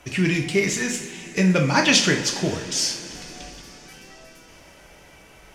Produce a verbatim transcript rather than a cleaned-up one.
Prosecuted cases in the magistrates' courts.